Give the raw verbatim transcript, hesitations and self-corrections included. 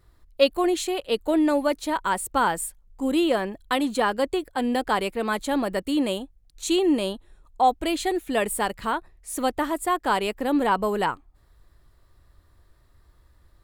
एकोणीसशे एकोणनव्वदच्या आसपास कुरियन आणि जागतिक अन्न कार्यक्रमाच्या मदतीने चीनने ऑपरेशन फ्लडसारखा स्वतहाचा कार्यक्रम राबवला.